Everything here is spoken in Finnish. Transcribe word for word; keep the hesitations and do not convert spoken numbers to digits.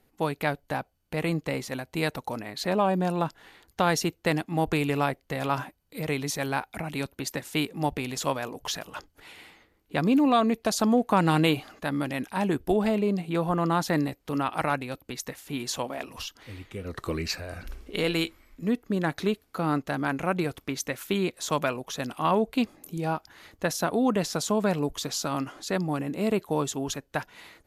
voi käyttää perinteisellä tietokoneen selaimella tai sitten mobiililaitteella erillisellä radiot piste fi mobiilisovelluksella. Ja minulla on nyt tässä mukanani tämmöinen älypuhelin, johon on asennettuna radiot piste fi-sovellus. Eli kerrotko lisää? Eli nyt minä klikkaan tämän radiot piste fi-sovelluksen auki ja tässä uudessa sovelluksessa on semmoinen erikoisuus, että